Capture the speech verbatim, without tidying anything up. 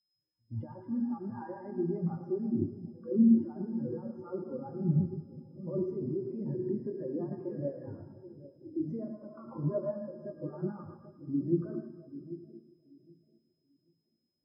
जांच में सामने आया है कि ये बांसुरी करीब चालीस हजार साल पुरानी है और इसे गिद्ध की हड्डी से तैयार किया गया था। इसे अब तक का खोजा गया सबसे पुराना म्यूजिकल